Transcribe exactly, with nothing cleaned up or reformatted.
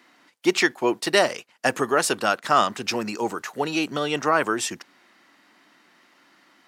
Get your quote today at Progressive dot com to join the over twenty-eight million drivers who...